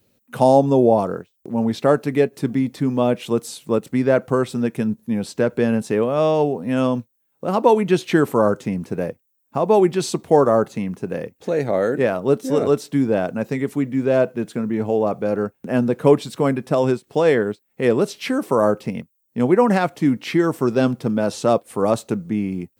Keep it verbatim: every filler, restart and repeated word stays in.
calm the waters. When we start to get to be too much, let's let's be that person that can, you know, step in and say, well, you know, well, how about we just cheer for our team today? How about we just support our team today? Play hard. Yeah, let's yeah. Let, let's do that. And I think if we do that, it's going to be a whole lot better. And the coach is going to tell his players, hey, let's cheer for our team. You know, we don't have to cheer for them to mess up for us to be